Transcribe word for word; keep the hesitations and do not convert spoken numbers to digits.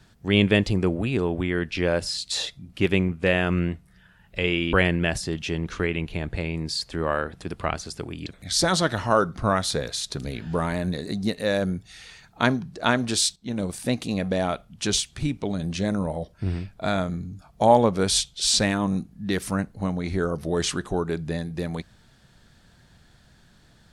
reinventing the wheel. We are just giving them a brand message and creating campaigns through our through the process that we use. It sounds like a hard process to me, Brian. Um, I'm I'm just you know thinking about just people in general. Mm-hmm. Um, all of us sound different when we hear our voice recorded than than we.